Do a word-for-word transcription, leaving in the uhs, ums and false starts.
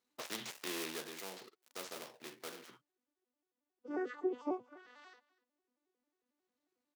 et il y a des gens, ça, ça leur plaît pas du tout.